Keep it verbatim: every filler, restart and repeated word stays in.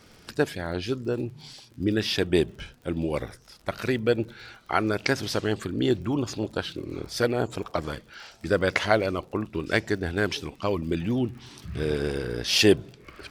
مرتفعة جدا من الشباب المورط، تقريبا عندنا ثلاثة وسبعين بالمئة دون ثمانية عشر سنة في القضايا. بطبيعة الحال أنا قلت ونأكد هنا باش نلقاو المليون شاب